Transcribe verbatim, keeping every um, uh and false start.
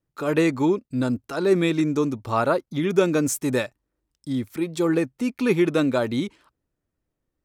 ಕಡೆಗೂ ನನ್ ತಲೆ ಮೇಲಿಂದೊಂದ್ ಭಾರ ಇಳ್ದಂಗನ್ಸ್ತಿದೆ. ಈ ಫ್ರಿಜ್ ಒಳ್ಳೆ ತಿಕ್ಲ್ ಹಿಡ್ದಂಗಾಡಿ